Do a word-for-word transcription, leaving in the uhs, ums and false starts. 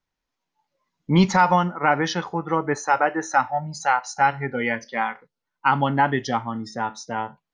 میتوان روش خود را به سبد سهامی سبزتر هدایت کرد، اما نه به جهانی سبزتر.